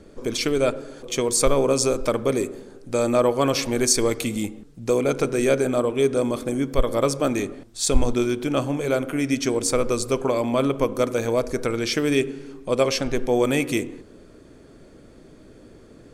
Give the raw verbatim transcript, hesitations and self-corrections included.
پیل شوې ده چې ورسره ورځ تر بلې د ناروغانو شمیرې سیوا کیږي. دولت د یادې ناروغۍ د مخنیوي پر غرض باندې څه محدودیتونه هم اعلان کړي دي چې ورسره د زده کړو عمل په ګرد هیواد کې تړل شوی دی او دغه شانتې په ونې کې